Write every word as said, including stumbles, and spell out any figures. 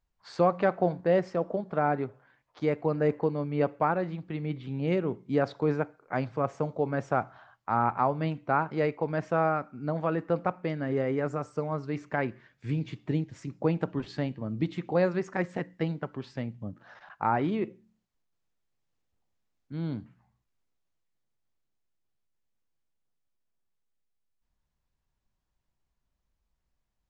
Só que acontece ao contrário, que é quando a economia para de imprimir dinheiro e as coisas, a inflação começa a aumentar e aí começa a não valer tanta a pena. E aí as ações às vezes caem vinte, trinta, cinquenta por cento, mano. Bitcoin às vezes cai setenta por cento, mano. Aí, hum,